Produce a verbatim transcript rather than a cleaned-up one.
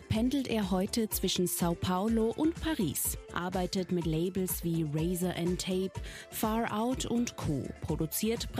pendelt er heute zwischen Sao Paulo und Paris, arbeitet mit Labels wie Razor and Tape, Far Out und Co., produziert